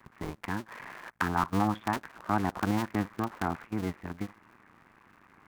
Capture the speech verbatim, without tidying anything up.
fréquents. Alors, Mon Chat sera la première ressource à offrir des services